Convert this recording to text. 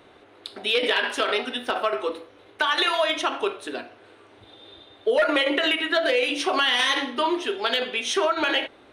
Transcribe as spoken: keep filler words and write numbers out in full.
দিয়ে যাচ্ছে, অনেক কিছু সাফার করছে, তাহলে ও এইসব করছে কেন? ওর মেন্টালিটিটা তো এই সময় একদম মানে ভীষণ মানে